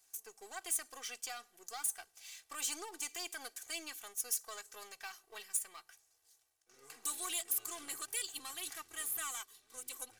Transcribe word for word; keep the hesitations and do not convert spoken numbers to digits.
Спілкуватися про життя, будь ласка. Про жінок, дітей та натхнення французького електронника. Ольга Семак. Доволі скромний готель і маленька прес-зала. Протягом